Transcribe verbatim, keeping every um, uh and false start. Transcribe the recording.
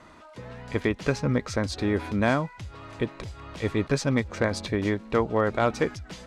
If it doesn't make sense to you for now, it, if it doesn't make sense to you, don't worry about it.